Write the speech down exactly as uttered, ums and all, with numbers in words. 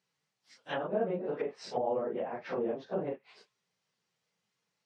And I'm going to make it a bit smaller. Yeah, actually, I'm just going to hit